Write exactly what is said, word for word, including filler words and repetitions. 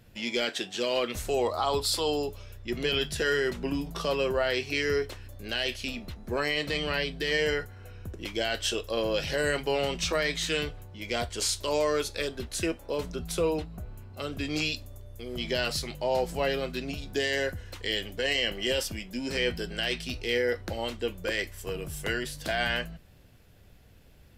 You got your Jordan four outsole, your military blue color right here, Nike branding right there. You got your uh, herringbone traction. You got your stars at the tip of the toe underneath. And you got some off-white underneath there. And bam, yes, we do have the Nike Air on the back for the first time.